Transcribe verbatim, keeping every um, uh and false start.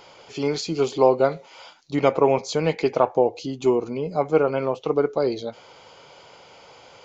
definirsi lo slogan di una promozione che tra pochi giorni avverrà nel nostro bel paese.